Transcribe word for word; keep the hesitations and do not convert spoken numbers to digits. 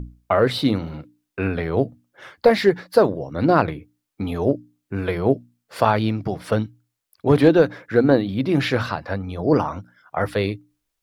而姓刘，但是在我们那里，牛、刘发音不分。我觉得人们一定是喊他牛郎，而非